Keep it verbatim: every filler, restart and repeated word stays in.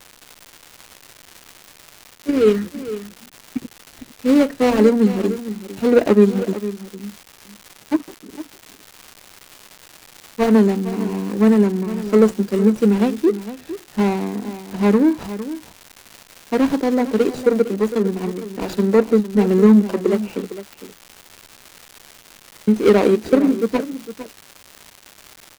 إيه، هي كفاية عليهم الهري، حلوة أوي الهري. وأنا لما وأنا لما أخلص مكالمتي معاكي هروح هروح أطلع طريقة شوربة البصل من على النت عشان برضه نعمل لهم مقبلات حلوة. انت ايه رأيك؟ شوربة البصل